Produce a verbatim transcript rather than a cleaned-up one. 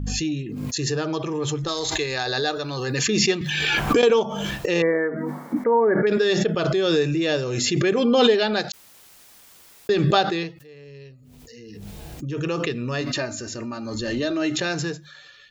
si, si se dan otros resultados que a la larga nos beneficien, pero eh, todo depende de este partido del día de hoy. Si Perú no le gana de empate, eh, eh, yo creo que no hay chances, hermanos, ya, ya no hay chances.